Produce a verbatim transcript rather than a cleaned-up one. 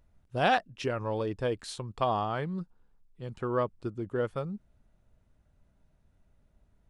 "That generally takes some time," interrupted the Gryphon.